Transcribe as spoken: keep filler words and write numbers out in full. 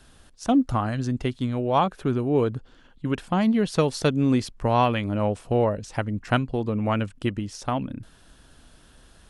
Sometimes, in taking a walk through the wood, you would find yourself suddenly sprawling on all fours, having trampled on one of Gibby's salmon.